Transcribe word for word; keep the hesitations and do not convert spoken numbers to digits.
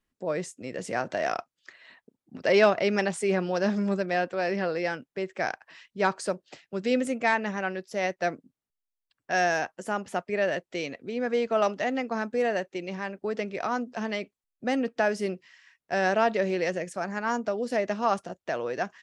pois niitä sieltä. Ja, mutta ei, ole, ei mennä siihen muuten, muuten meillä tulee ihan liian pitkä jakso. Mutta viimeisin käännehän on nyt se, että Sampsa pidätettiin viime viikolla, mutta ennen kuin hän pidätettiin, niin hän kuitenkin an, hän ei mennyt täysin radiohiljaiseksi, vaan hän antoi useita haastatteluita.